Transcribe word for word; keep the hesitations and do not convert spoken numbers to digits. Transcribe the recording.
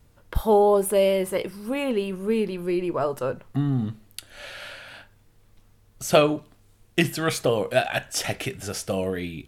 pauses. It's really, really, really well done. Mm. So, is there a story? I take it there's a story